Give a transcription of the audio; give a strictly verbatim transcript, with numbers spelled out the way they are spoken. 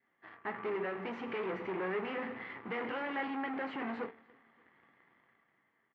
actividad física y estilo de vida. Dentro de la alimentación nosotros